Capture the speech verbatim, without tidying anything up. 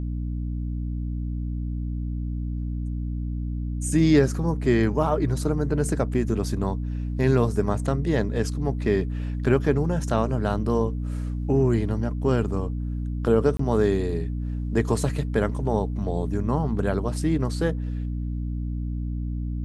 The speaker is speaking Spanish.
Sí, es como que, wow, y no solamente en este capítulo, sino en los demás también. Es como que, creo que en una estaban hablando, uy, no me acuerdo, creo que como de, de cosas que esperan como, como de un hombre, algo así, no sé.